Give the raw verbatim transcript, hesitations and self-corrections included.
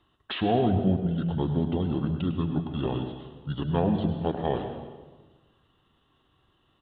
Tra ein bod ni yn aelodau o'r Undeb Ewropeaidd, bydd y nawdd yn parhau.